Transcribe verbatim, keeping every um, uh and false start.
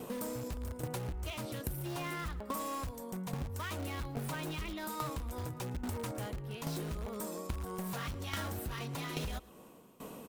Kesho si yako, fanya ufanyalo, kumbuka kesho. Fanya ufanyayo.